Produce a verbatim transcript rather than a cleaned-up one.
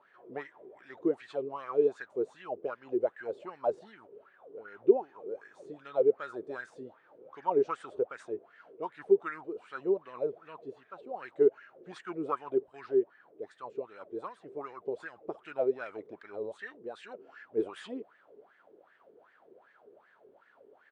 Mais les coefficients de moins R E cette fois-ci ont permis l'évacuation massive euh, d'eau. Euh, S'il n'en avait pas été ainsi, comment les choses se seraient passées? Donc il faut que nous soyons dans l'anticipation et que, puisque nous avons des projets d'extension de la plaisance, il faut le repenser en partenariat avec les plaisanciers, bien sûr, mais aussi